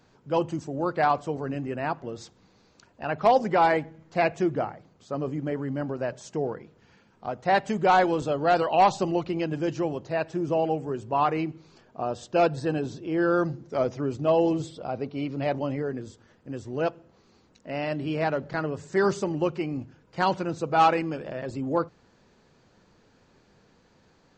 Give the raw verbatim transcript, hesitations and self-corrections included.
go to for workouts over in Indianapolis. And I called the guy Tattoo Guy. Some of you may remember that story. Uh, Tattoo Guy was a rather awesome-looking individual with tattoos all over his body, uh, studs in his ear, uh, through his nose. I think he even had one here in his in his lip. And he had a kind of a fearsome-looking countenance about him as he worked.